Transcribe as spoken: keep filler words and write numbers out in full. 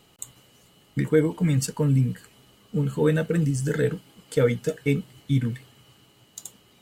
El juego comienza con Link, un joven aprendiz de herrero que habita en Hyrule.